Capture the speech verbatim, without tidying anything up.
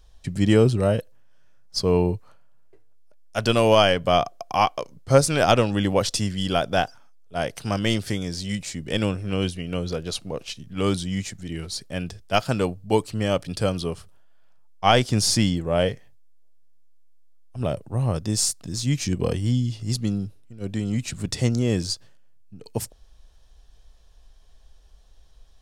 videos, right? So I don't know why, but I personally I don't really watch T V like that. Like my main thing is YouTube. Anyone who knows me knows I just watch loads of YouTube videos, and that kind of woke me up in terms of I can see, right? I'm like, rah, this this YouTuber, he he's been, you know, doing YouTube for ten years. Of